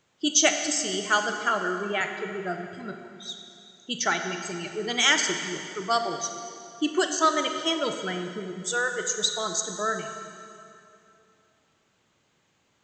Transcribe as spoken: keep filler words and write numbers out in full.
He checked to see how the powder reacted with other chemicals. He tried mixing it with an acid to look for bubbles. He put some in a candle flame to observe its response to burning.